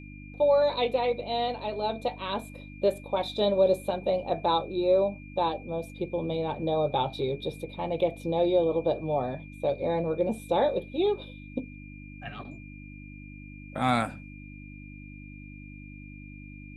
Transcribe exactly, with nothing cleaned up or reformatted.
Before I dive in, I love to ask this question: what is something about you that most people may not know about you, just to kind of get to know you a little bit more? So Aaron, we're going to start with you. I know. Uh,